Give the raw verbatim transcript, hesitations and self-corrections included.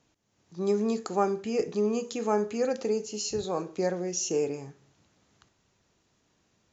дневники вампира третий сезон первая серия